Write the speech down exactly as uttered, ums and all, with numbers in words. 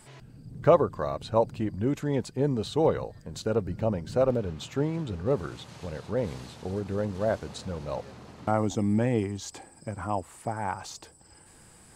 Cover crops help keep nutrients in the soil instead of becoming sediment in streams and rivers when it rains or during rapid snowmelt. I was amazed at how fast